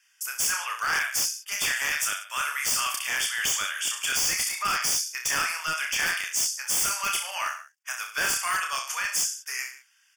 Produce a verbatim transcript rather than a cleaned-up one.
than similar brands. Get your hands on buttery soft cashmere sweaters from just sixty bucks, Italian leather jackets, and so much more. And the best part about Quince, they